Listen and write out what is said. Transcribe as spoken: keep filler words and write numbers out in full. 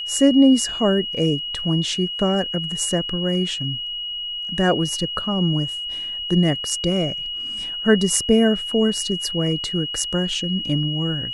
Sydney's heart ached when she thought of the separation that was to come with the next day. Her despair forced its way to expression in words.